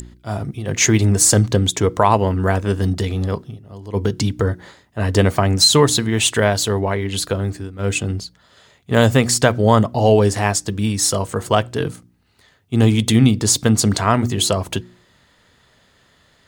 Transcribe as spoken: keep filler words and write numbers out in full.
um, you know, treating the symptoms to a problem rather than digging a, you know, a little bit deeper and identifying the source of your stress or why you're just going through the motions. You know, I think step one always has to be self-reflective. You know, you do need to spend some time with yourself to